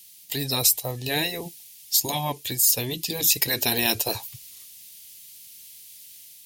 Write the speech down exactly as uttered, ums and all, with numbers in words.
Предоставляю слово представителю Секретариата.